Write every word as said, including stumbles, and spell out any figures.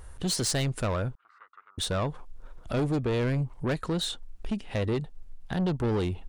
Just the same fellow, himself, overbearing, reckless, pig-headed, and a bully.